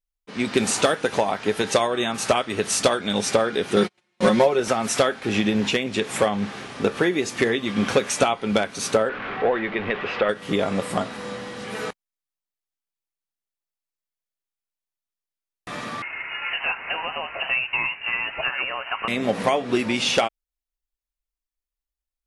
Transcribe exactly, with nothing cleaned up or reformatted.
You can start the clock. If it's already on stop, you hit start and it'll start. If the remote is on start because you didn't change it from the previous period, you can click stop and back to start, or you can hit the start key on the front. Name will probably be shot.